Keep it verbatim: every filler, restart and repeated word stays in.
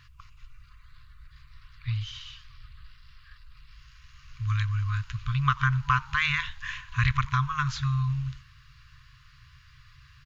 Wih, boleh boleh banget tuh. Paling makan patai ya, hari pertama langsung